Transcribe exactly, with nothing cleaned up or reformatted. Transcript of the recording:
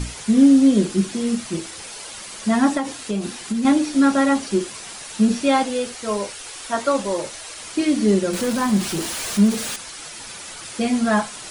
にーにーいちいち、長崎県南島原市西有江町里坊きゅうじゅうろくばんちに、電話